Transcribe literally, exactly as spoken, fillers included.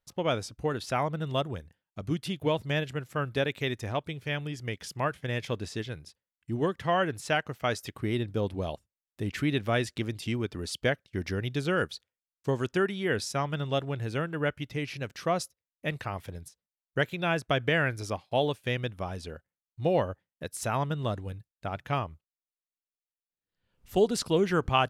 Possible by the support of Salomon and Ludwin, a boutique wealth management firm dedicated to helping families make smart financial decisions. You worked hard and sacrificed to create and build wealth. They treat advice given to you with the respect your journey deserves. For over thirty years, Salomon and Ludwin has earned a reputation of trust and confidence, recognized by Barron's as a Hall of Fame advisor. More at salomon ludwin dot com. Full Disclosure Podcast